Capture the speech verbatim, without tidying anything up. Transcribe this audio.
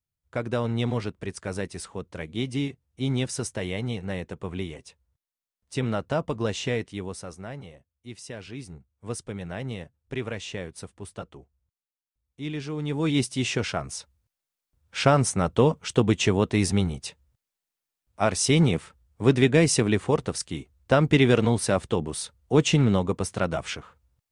когда он не может предсказать исход трагедии и не в состоянии на это повлиять. Темнота поглощает его сознание, и вся жизнь, воспоминания превращаются в пустоту. Или же у него есть еще шанс. Шанс на то, чтобы чего-то изменить. Арсеньев, выдвигайся в Лефортовский, там перевернулся автобус, очень много пострадавших.